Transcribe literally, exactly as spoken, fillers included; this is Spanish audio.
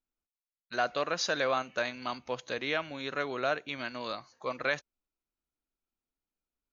La torre se levanta en mampostería muy irregular y menuda, con restos de piedra.